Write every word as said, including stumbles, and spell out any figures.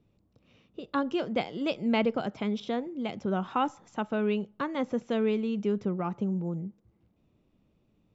he argued that late medical attention led to the horse suffering unnecessarily due to rotting wound